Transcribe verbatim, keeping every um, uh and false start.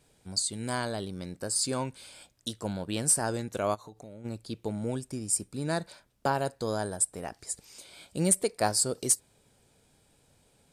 emocional, alimentación y, como bien saben, trabajo con un equipo multidisciplinar para todas las terapias. En este caso es